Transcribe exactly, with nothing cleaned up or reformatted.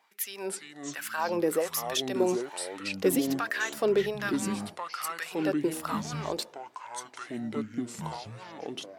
der Fragen der Selbstbestimmung, der Sichtbarkeit von Behinderten, zu behinderten Frauen und